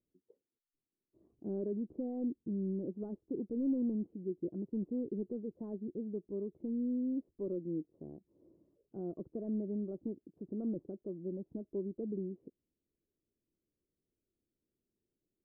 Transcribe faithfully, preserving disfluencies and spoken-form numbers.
Rodiče, zvlášť ty úplně nejmenší děti, a myslím si, že to vychází i z doporučení z porodnice, o kterém nevím vlastně, co si mám myslet, to vy mi snad povíte blíž.